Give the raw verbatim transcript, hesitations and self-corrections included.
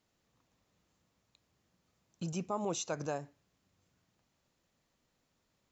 иди помочь тогда